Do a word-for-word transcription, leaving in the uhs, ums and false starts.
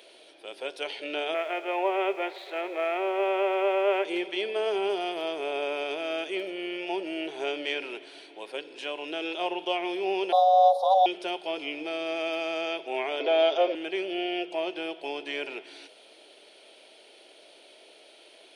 ففتحنا أبواب السماء بماء منهمر وفجرنا الأرض عيونا فالتقى الماء على أمر قد قدر